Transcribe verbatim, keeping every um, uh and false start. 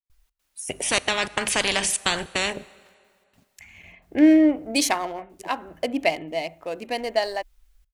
Se- Solita vacanza rilassante? Mm, diciamo, ah, dipende, ecco, dipende dalla